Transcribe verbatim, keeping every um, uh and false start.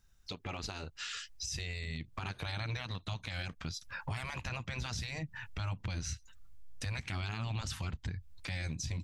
Pero, o sea, si para creer en Dios lo tengo que ver, pues obviamente no pienso así, pero pues tiene que haber algo más fuerte que sin,